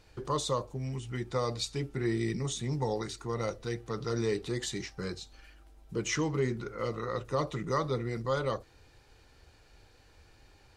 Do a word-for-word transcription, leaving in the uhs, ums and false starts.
Pasākumi mums bija tādi stipri, nu, simboliski, varētu teikt, pat daļēji ķeksīšu pēc. Bet šobrīd ar, ar katru gadu ar vien vairāk